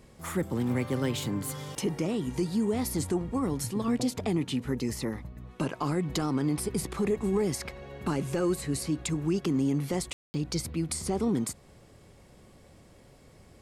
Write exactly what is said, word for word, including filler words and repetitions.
crippling regulations. Today, the U S is the world's largest energy producer. But our dominance is put at risk by those who seek to weaken the investor-state dispute settlements